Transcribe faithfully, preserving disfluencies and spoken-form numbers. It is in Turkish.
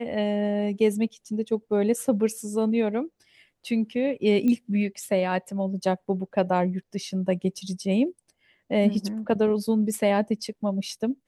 e, gezmek için de çok böyle sabırsızlanıyorum. Çünkü e, ilk büyük seyahatim olacak bu bu kadar yurt dışında geçireceğim. E, Hı Hiç bu hı. kadar uzun bir seyahate çıkmamıştım.